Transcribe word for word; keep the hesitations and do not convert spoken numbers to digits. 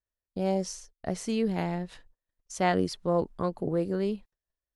Yes, I see you have, sadly spoke Uncle Wiggily.